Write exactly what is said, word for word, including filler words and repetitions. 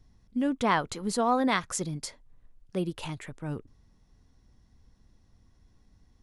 No doubt it was all an accident, Lady Cantrip wrote.